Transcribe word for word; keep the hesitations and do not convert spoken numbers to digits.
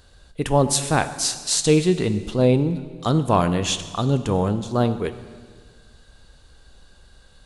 It wants facts stated in plain, unvarnished, unadorned language.